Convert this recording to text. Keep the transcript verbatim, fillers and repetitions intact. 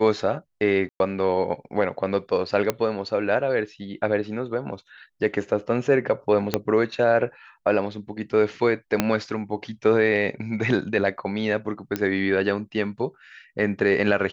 cosa, eh, cuando, bueno, cuando todo salga podemos hablar a ver si, a ver si nos vemos. Ya que estás tan cerca, podemos aprovechar, hablamos un poquito de fue, te muestro un poquito de, de, de la comida, porque pues he vivido allá un tiempo entre, en la región